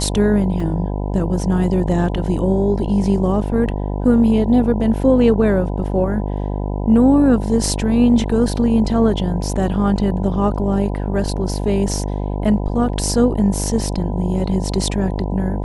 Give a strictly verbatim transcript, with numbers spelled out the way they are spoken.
stir in him that was neither that of the old easy Lawford, whom he had never been fully aware of before, nor of this strange ghostly intelligence that haunted the hawk-like, restless face and plucked so insistently at his distracted nerves.